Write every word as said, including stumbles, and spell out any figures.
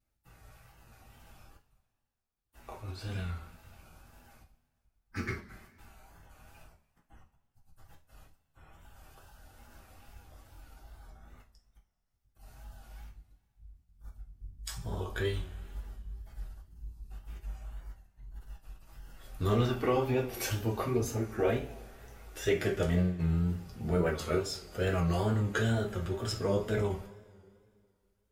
¿Cómo será? Ok. No los he probado, fíjate, tampoco los Far Cry. Sé que también mm, muy buenos juegos, pero no, nunca, tampoco los he probado, pero